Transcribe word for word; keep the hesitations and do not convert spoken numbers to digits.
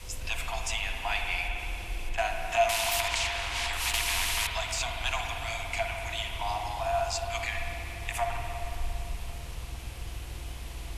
It's the difficulty in my game. That that whole picture, you're given like some middle of the road kind of what do you model as? Okay, if I'm gonna